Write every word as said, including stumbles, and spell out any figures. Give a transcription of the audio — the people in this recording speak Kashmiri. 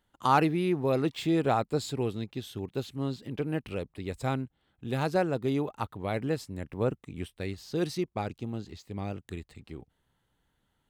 آر وی وٲلہِ چھِ راتس روزنہٕ کِس صورتس منٛز انٹرنیٹ رٲبطہٕ یژھان، لہذا لگٲوِو اکھ وائرلیس نیٹ ورک یُس تُہۍ سٲرِسٕے پارکہِ منٛز استعمال کٔرِتھ ہیٚکِو۔